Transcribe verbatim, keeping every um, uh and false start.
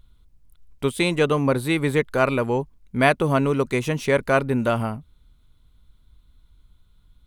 ਤੁਸੀਂ ਜਦੋਂ ਮਰਜ਼ੀ ਵਿਜ਼ਿਟ ਕਰ ਲਵੋ, ਮੈਂ ਤੁਹਾਨੂੰ ਲੋਕੇਸ਼ਨ ਸ਼ੇਅਰ ਕਰ ਦਿੰਦਾ ਹਾਂ।